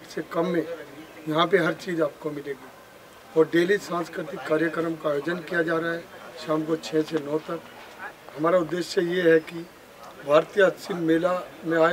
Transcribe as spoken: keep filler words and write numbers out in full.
से कम में यहाँ पे हर चीज़ आपको मिलेगी। और डेली सांस्कृतिक कार्यक्रम का आयोजन किया जा रहा है शाम को छः से नौ तक। हमारा उद्देश्य ये है कि भारतीय हस्तशिल्प मेला में आए